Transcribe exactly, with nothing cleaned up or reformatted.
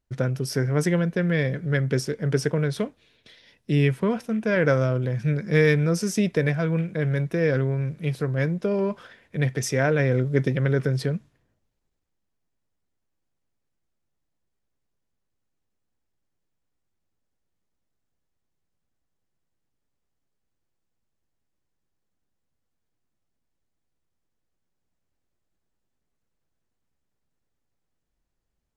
Entonces, básicamente me, me empecé, empecé con eso y fue bastante agradable. Eh, no sé si tenés algún, en mente algún instrumento en especial, hay algo que te llame la atención.